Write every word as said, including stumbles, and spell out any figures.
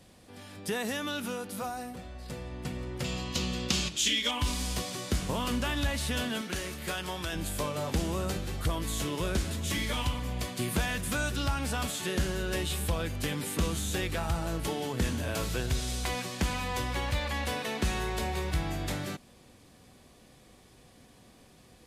Der Himmel wird weit, Qigong. Und ein Lächeln im Blick, ein Moment voller Ruhe, kommt zurück, Qigong. Die Welt wird langsam still, ich folg dem Fluss, egal wohin er will.